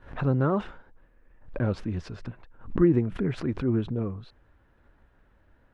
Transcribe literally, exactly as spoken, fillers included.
Had enough? Asked the assistant, breathing fiercely through his nose.